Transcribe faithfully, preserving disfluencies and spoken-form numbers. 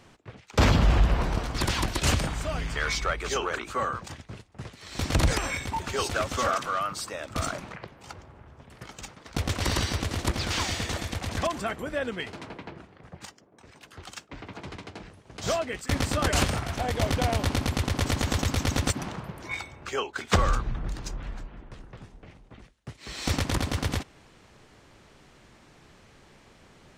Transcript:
Airstrike is Kill ready. Confirmed. Kill Stealth confirmed. Chopper on standby. Contact with enemy. Targets inside. Tango down. Kill confirmed.